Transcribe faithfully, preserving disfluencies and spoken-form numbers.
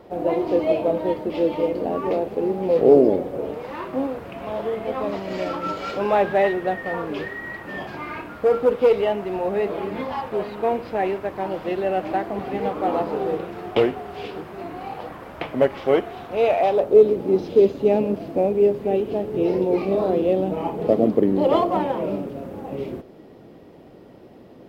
Magari per quanto si vede lá do turismo. Oh. O mais velho da família. Foi porque ele, antes de morrer, disse que os contos saiu da casa dele, ela está cumprindo a palavra dele. Foi? Como é que foi? É, ela, ele disse que esse ano os contos ia sair daqui, ele morreu, aí ela... Está cumprindo.